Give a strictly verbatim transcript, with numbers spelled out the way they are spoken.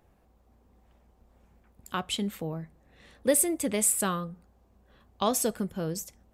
Option four. Listen to this song, also composed